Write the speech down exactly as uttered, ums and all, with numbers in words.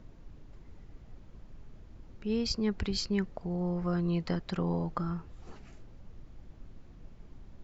песня преснякова недотрога